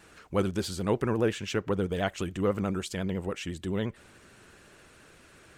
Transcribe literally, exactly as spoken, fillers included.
whether this is an open relationship, whether they actually do have an understanding of what she's doing.